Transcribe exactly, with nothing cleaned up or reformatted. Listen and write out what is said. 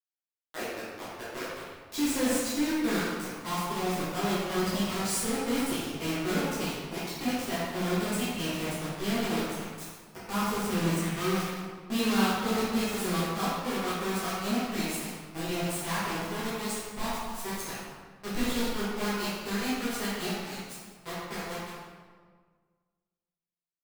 She says teardrops, hospitals and other protein are so busy they rotate which picks up emergency cases of the ambulance. Officers are moved. Meanwhile, other cases of healthcare workers are increasing, leading to staffing for the health system. Officials report a thirty percent increase.